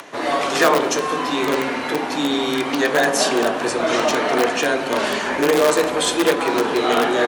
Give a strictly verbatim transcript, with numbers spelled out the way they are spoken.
Diciamo che cioè, tutti, tutti i miei pezzi rappresentano al cento per cento, l'unica cosa che ti posso dire è che non rimango